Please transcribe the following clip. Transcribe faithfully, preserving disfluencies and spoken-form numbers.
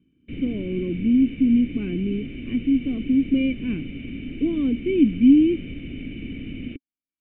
sọ ọ̀rọ̀ burúkú nípa mi a ti sọ fún pé à wọn ò tí ì bí